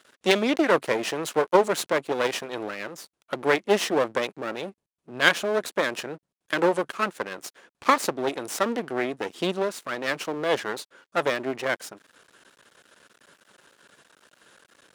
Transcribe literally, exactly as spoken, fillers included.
The immediate occasions were over-speculation in lands, a great issue of bank money, national expansion, and overconfidence, possibly in some degree the heedless financial measures of Andrew Jackson.